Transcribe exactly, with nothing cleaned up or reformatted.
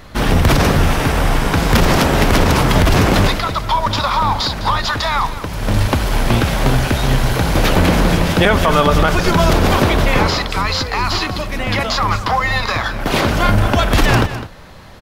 They got the power to the house. Lines are down. Yeah, van de laatste. Put your motherfucking hands. Acid, guys, acid. Get some and pour it in there.